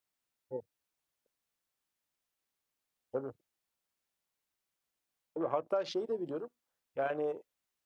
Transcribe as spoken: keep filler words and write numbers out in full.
Evet, tabii. Tabii, hatta şeyi de biliyorum, yani